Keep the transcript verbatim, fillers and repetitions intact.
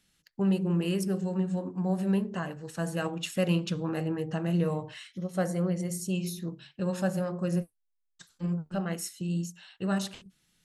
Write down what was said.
comigo mesma, eu vou me vo- movimentar, eu vou fazer algo diferente, eu vou me alimentar melhor, eu vou fazer um exercício, eu vou fazer uma coisa que eu nunca mais fiz. Eu acho que